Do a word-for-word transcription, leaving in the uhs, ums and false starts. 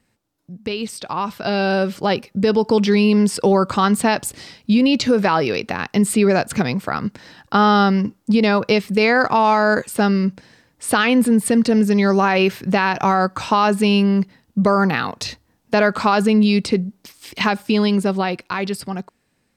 based off of like biblical dreams or concepts, you need to evaluate that and see where that's coming from. Um, you know, if there are some signs and symptoms in your life that are causing burnout, that are causing you to f- have feelings of like, I just want to